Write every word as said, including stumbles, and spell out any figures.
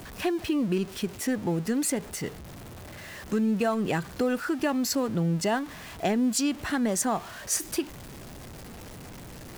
캠핑 밀키트 모듬 세트, 문경 약돌 흑염소 농장 엠지팜에서 스틱